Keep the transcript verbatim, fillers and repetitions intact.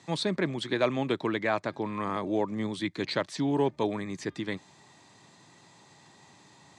Come sempre Musiche dal Mondo è collegata con World Music Charts Europe, un'iniziativa in